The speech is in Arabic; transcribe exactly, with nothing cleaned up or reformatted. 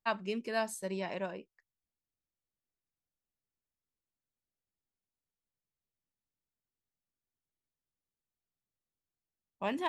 نلعب جيم كده على السريع، ايه رأيك؟ هو انت